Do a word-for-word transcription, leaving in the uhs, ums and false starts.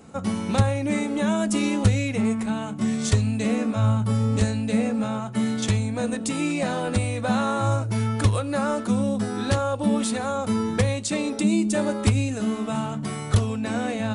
My name Yaji Wedeka, Shindema, Yandema, Shayman the Tianeva, Konaku, La Busha, Bechain Tea Javatilova, Konaya.